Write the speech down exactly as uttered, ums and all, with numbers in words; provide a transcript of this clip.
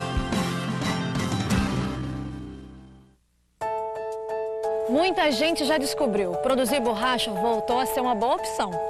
Muita gente já descobriu, produzir borracha voltou a ser uma boa opção.